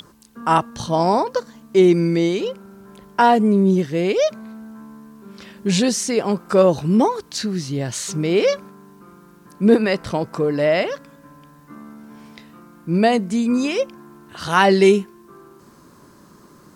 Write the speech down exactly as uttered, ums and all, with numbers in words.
apprendre, aimer, admirer. Je sais encore m'enthousiasmer, me mettre en colère, m'indigner, râler.